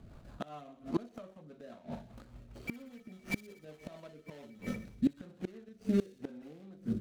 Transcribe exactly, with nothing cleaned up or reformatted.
Um, let's start from the bell. Here you can see there's somebody called. You can clearly see the name. It's